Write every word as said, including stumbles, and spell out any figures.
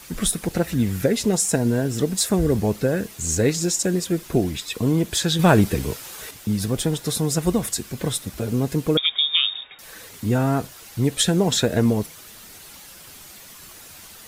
po prostu potrafili wejść na scenę, zrobić swoją robotę, zejść ze sceny i sobie pójść. Oni nie przeżywali tego. I zobaczyłem, że to są zawodowcy. Po prostu na tym polega. Ja nie przenoszę emocji.